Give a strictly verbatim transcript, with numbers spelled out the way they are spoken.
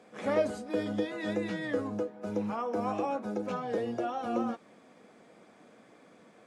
خزني وحوى الطيلة